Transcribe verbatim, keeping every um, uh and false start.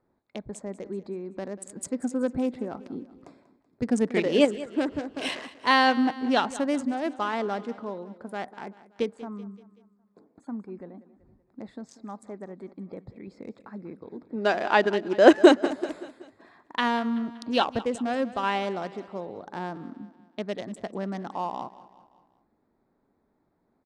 episode that we do, but it's it's because of the patriarchy. Because it really it is. is. um, yeah, so there's no biological, because I, I did some some Googling. Let's just not say that I did in-depth research. I Googled. No, I didn't either. um, yeah, but there's no biological um, evidence that women are